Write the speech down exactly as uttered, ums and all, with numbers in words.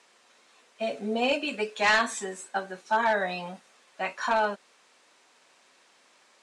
It may be the gases of the firing that caused